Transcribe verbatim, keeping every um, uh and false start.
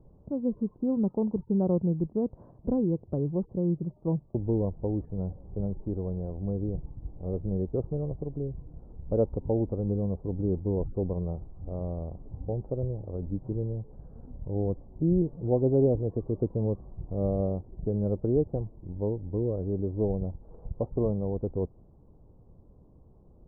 кто защитил на конкурсе «Народный бюджет» проект по его строительству. Было получено финансирование в мэрии в размере трех миллионов рублей. Порядка полутора миллионов рублей было собрано э, спонсорами, родителями. Вот. И благодаря, значит, вот этим вот э, всем мероприятиям был, было реализовано, построено вот это вот